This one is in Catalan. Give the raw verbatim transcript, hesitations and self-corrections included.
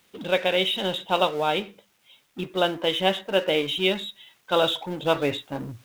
requereixen estar a l'aguait i plantejar estratègies que les contraresten.